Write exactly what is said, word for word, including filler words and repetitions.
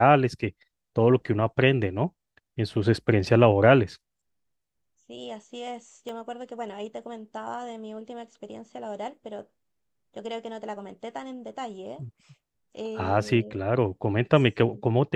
laborales, que todo lo que uno aprende, ¿no? En sus experiencias laborales. Sí, así es. Yo me acuerdo que, bueno, ahí te comentaba de mi última experiencia laboral, pero yo creo que no te la comenté tan en detalle. Ah, sí, Eh, claro. Coméntame, ¿qué- sí. ¿cómo